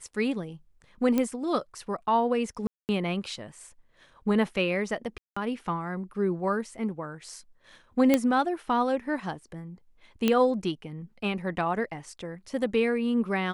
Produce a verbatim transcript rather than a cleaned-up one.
freely, when his looks were always gloomy and anxious, when affairs at the Peabody farm grew worse and worse, when his mother followed her husband, the old deacon, and her daughter Esther to the burying ground